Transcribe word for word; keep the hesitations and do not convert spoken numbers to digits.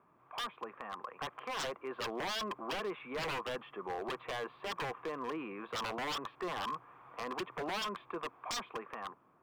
Parsley family. A carrot is a long reddish-yellow vegetable which has several thin leaves on a long stem and which belongs to the parsley family.